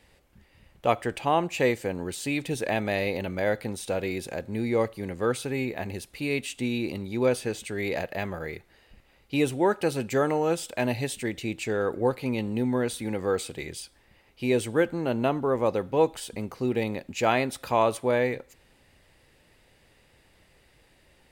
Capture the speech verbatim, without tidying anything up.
Doctor Tom Chafin received his M A in American Studies at New York University and his P H D in U S History at Emory. He has worked as a journalist and a history teacher working in numerous universities. He has written a number of other books, including Giant's Causeway,